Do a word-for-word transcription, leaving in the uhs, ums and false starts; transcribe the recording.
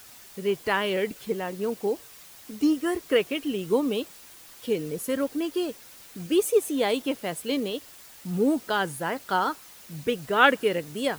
Retired खिलाड़ियों को दीगर क्रिकेट लीगों में खेलने से रोकने के बी सी सी आई के फैसले ने मुंह का जायका बिगाड़ के रख दिया।